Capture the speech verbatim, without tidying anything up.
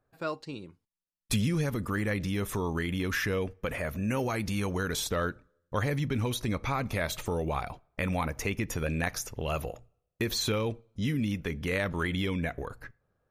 N F L team. Do you have a great idea for a radio show but have no idea where to start? Or have you been hosting a podcast for a while and want to take it to the next level? If so, you need the Gab Radio Network.